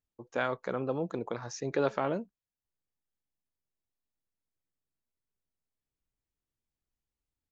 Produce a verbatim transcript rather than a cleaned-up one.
وبتاع والكلام ده، ممكن نكون حاسين كده فعلا.